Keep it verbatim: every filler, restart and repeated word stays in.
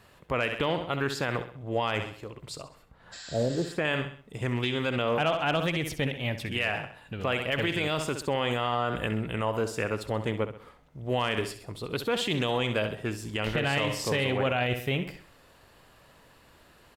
but I don't understand why he killed himself. I understand him leaving the note. I don't. I don't think it's been answered. Yeah, yet. Like everything else that's going on and, and all this. Yeah, that's one thing. But why does he come so? Especially knowing that his younger Can self. Can I say goes away. What I think?